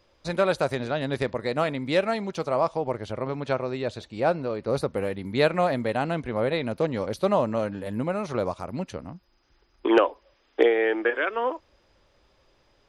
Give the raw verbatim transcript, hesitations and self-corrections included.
En todas las estaciones del año, ¿no? Dice, porque no, en invierno hay mucho trabajo porque se rompen muchas rodillas esquiando y todo esto, pero en invierno, en verano, en primavera y en otoño. Esto no, no el, el número no suele bajar mucho, ¿no? No. En verano